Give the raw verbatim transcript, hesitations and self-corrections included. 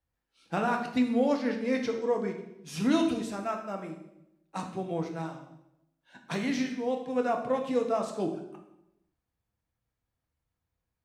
Ale ak ty môžeš niečo urobiť, zľutuj sa nad nami a pomôž nám. A Ježiš mu odpovedá proti otázkou.